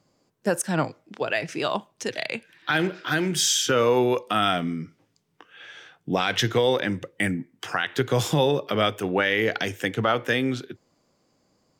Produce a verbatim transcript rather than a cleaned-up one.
That's kind of what I feel today. I'm I'm so um, logical and and practical about the way I think about things.